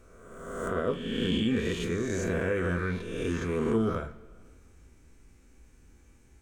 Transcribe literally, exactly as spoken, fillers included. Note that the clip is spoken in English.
Reverend Adrian Lauber.